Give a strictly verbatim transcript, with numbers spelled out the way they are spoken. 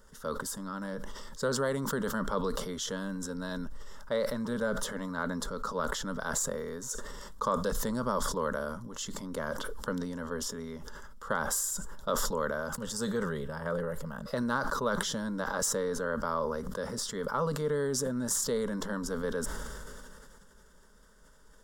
focusing on it. So I was writing for different publications, and then I ended up turning that into a collection of essays called The Thing About Florida, which you can get from the University Press of Florida. Which is a good read. I highly recommend. In that collection, the essays are about like the history of alligators in this state in terms of it as